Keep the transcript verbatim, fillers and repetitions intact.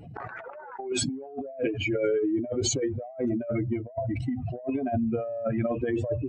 It's the old adage, uh, you never say die, you never give up, you keep plugging, and, uh, you know, days like this